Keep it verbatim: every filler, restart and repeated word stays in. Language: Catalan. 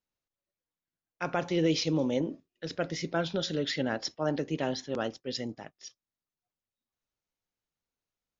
A partir d'eixe moment, els participants no seleccionats poden retirar els treballs presentats.